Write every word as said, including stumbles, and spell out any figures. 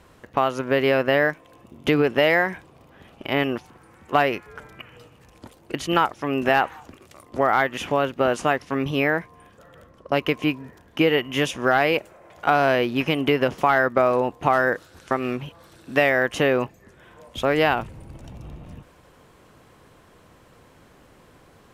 Pause the video there, do it there, and like, it's not from that where I just was, but it's like from here. Like if you get it just right, uh, you can do the fire bow part from there too. So yeah.